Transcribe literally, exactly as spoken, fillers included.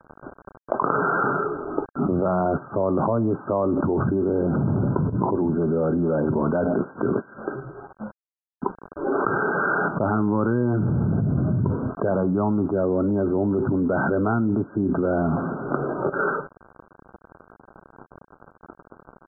و سالهای سال توفیق روزه‌داری و عبادت داشته باشید و همواره در ایام جوانی از عمرتون بهره‌مند بشید و